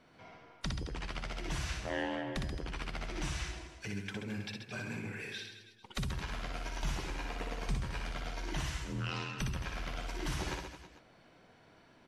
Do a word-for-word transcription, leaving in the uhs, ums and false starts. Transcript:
Are you tormented by memories?